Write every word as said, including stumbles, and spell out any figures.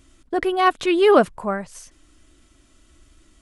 Looking after you, of course.